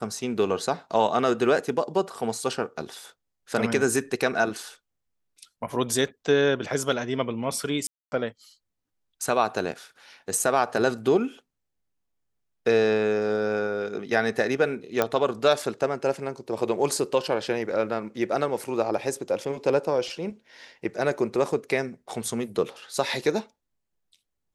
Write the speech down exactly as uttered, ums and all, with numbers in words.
خمسين دولار صح؟ اه انا دلوقتي بقبض خمستاشر ألف، فانا كده تمام. زدت كام ألف؟ المفروض زدت بالحسبة القديمة بالمصري ستة آلاف. سبعة آلاف. ال سبعة آلاف دول آه يعني تقريبا يعتبر ضعف ال ثمانية آلاف اللي انا كنت باخدهم. قول ستاشر عشان يبقى انا يبقى انا المفروض على حسبة ألفين وتلاتة وعشرين يبقى انا كنت باخد كام؟ خمسمية دولار صح كده؟